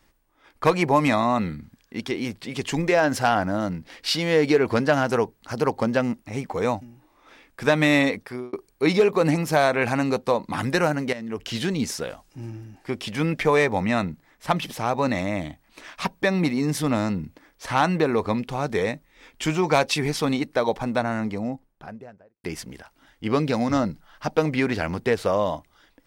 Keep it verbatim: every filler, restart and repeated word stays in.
거기 보면 이렇게 이렇게 중대한 사안은 심의 의결을 권장하도록 하도록 권장해 있고요. 음. 그다음에 그 의결권 행사를 하는 것도 마음대로 하는 게 아니라 기준이 있어요. 음. 그 기준표에 보면 삼십사 번에 합병 및 인수는 사안별로 검토하되 주주 가치 훼손이 있다고 판단하는 경우 반대한다 돼 있습니다. 이번 경우는 합병 비율이 잘못돼서